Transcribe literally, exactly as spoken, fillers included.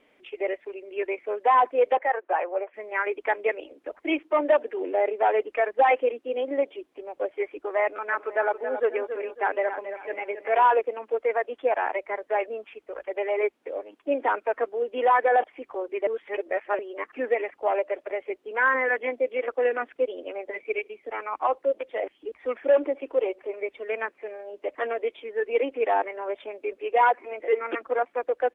Decidere sull'invio dei soldati e da Karzai vuole segnali di cambiamento. Risponde Abdullah, il rivale di Karzai, che ritiene illegittimo qualsiasi governo nato dall'abuso di autorità della commissione elettorale che non poteva dichiarare Karzai vincitore delle elezioni. Intanto a Kabul dilaga la psicosi dell'Usser Befalina. Chiuse le scuole per tre settimane, la gente gira con le mascherine mentre si registrano otto decessi. Sul fronte sicurezza invece le Nazioni Unite hanno deciso di ritirare novecento impiegati mentre non è ancora stato